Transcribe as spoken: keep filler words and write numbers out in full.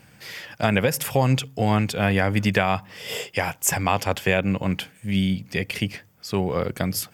an der Westfront und äh, ja, wie die da ja zermartert werden und wie der Krieg so äh, ganz